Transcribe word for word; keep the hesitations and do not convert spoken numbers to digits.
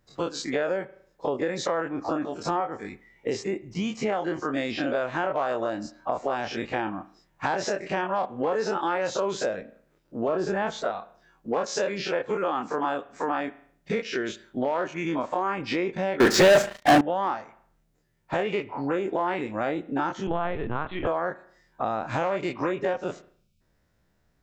put this together called Getting Started in Clinical Photography. It's detailed information about how to buy a lens, a flash, and a camera. How to set the camera up. What is an I S O setting? What is an f-stop? What setting should I put it on for my, for my pictures, large, medium, or fine, JPEG, or TIFF, and why? How do you get great lighting, right? Not too light and not too dark. Uh, how do I get great depth of